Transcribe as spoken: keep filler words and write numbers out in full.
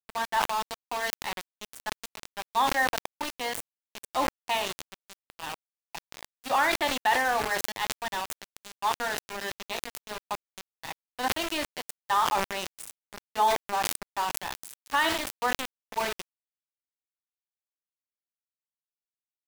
one that long, of course, and it needs something even longer, but the point is, it's okay. You know, you aren't any better or worse than anyone else who's longer or shorter to get your field publicly correct. But the thing is, it's not a race. Don't rush the process. Time is working for you.